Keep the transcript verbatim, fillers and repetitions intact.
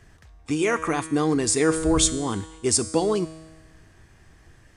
The aircraft known as Air Force One is a Boeing